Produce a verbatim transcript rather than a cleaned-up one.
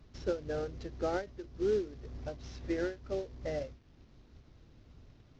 also known to guard the brood of spherical eggs.